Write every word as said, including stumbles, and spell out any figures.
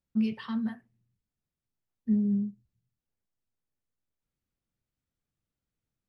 给他们。嗯。